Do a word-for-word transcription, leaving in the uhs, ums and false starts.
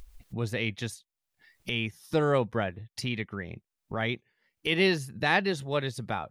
was a just a thoroughbred tee to green, right? It is, that is what it's about.